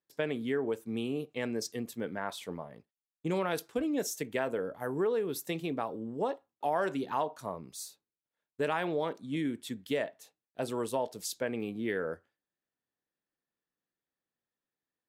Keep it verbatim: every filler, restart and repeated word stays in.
spent a year with me and this intimate mastermind. You know, when I was putting this together, I really was thinking about what are the outcomes that I want you to get as a result of spending a year